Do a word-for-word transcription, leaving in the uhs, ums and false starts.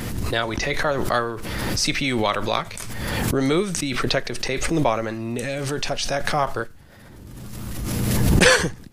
Now we take our, our C P U water block, remove the protective tape from the bottom, and never touch that copper.